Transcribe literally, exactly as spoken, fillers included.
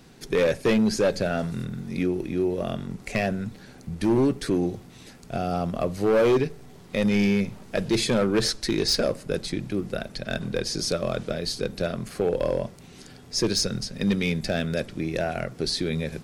If there are things that um, you you um, can do to um, avoid any additional risk to yourself, that you do that. And this is our advice that um, for our citizens in the meantime that we are pursuing it